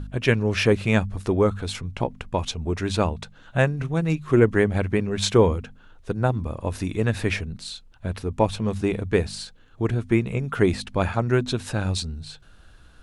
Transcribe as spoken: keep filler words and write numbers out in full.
a general shaking up of the workers from top to bottom would result, and when equilibrium had been restored, the number of the inefficients at the bottom of the abyss would have been increased by hundreds of thousands.